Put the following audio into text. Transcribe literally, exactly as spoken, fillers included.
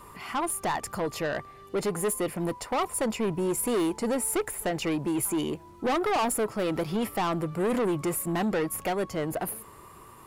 Hallstatt culture, which existed from the twelfth century B C to the sixth century B C. Wrangel also claimed that he found the brutally dismembered skeletons of